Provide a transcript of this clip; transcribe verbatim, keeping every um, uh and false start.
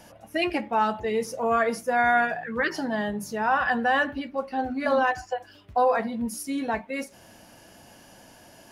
think about this, or is there a resonance? Yeah, and then people can realize that, oh, I didn't see like this.